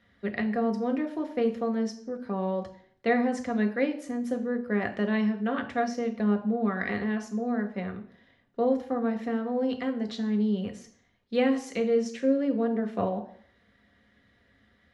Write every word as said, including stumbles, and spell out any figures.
and God's wonderful faithfulness recalled, there has come a great sense of regret that I have not trusted God more and asked more of Him, both for my family and the Chinese. Yes, it is truly wonderful.